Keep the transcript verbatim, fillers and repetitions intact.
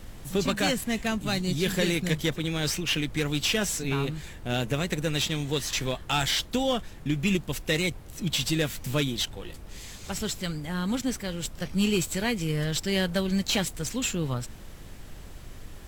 Вы Чудесная пока компания. Ехали, чудесная. Как я понимаю, слушали первый час. Да. И э, давай тогда начнем вот с чего. А что любили повторять учителя в твоей школе? Послушайте, а можно я скажу, что так не лезьте ради, что я довольно часто слушаю вас?